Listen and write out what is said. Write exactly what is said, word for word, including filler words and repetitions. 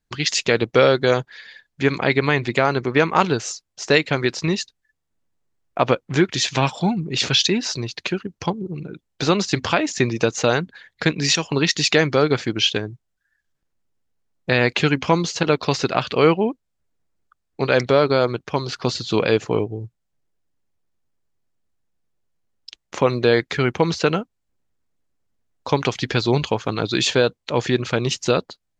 richtig geile Burger. Wir haben allgemein vegane Burger. Wir haben alles. Steak haben wir jetzt nicht. Aber wirklich, warum? Ich verstehe es nicht. Curry Pommes, besonders den Preis, den die da zahlen, könnten sie sich auch einen richtig geilen Burger für bestellen. Äh, Curry Pommes Teller kostet acht Euro und ein Burger mit Pommes kostet so elf Euro. Von der Curry Pommes Teller kommt auf die Person drauf an. Also ich werde auf jeden Fall nicht satt.